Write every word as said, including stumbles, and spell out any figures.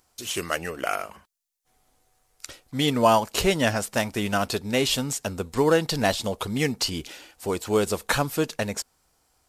Shimanyula. Meanwhile, Kenya has thanked the United Nations and the broader international community for its words of comfort and